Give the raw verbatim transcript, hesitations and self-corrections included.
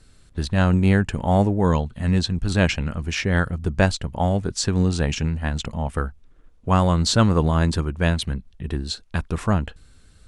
is now near to all the world and is in possession of a share of the best of all that civilization has to offer, while on some of the lines of advancement it is at the front.